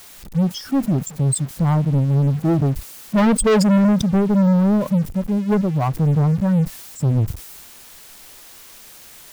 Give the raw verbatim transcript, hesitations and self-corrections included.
pay tribute to those who died in the line of duty. Now it's raising money to build a memorial on Pueblo Riverwalk in downtown Saint Louis.